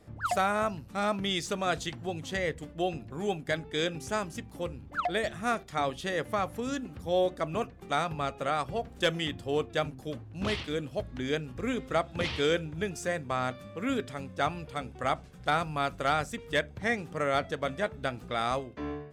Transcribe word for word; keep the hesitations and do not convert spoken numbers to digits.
สามห้ามมีสมาชิกวงแชร์ทุกวงร่วมกันเกินสามสิบคนและหากข่าวแชร์ฝ่าฟื้นข้อกำหนดตามมาตราหกจะมีโทษจำคุกไม่เกินหกเดือนหรือปรับไม่เกิน หนึ่งแสน บาทหรือทั้งจำทั้งปรับตามมาตราสิบเจ็ดแห่งพระราชบัญญัติดังกล่าว